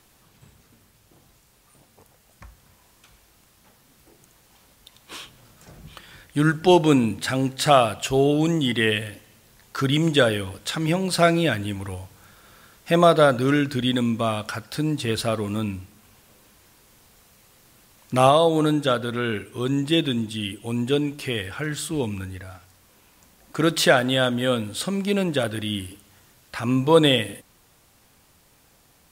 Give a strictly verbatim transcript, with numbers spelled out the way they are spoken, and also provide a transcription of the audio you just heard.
율법은 장차 좋은 일의 그림자요 참 형상이 아니므로 해마다 늘 드리는 바 같은 제사로는 나아오는 자들을 언제든지 온전케 할 수 없느니라. 그렇지 아니하면 섬기는 자들이 단번에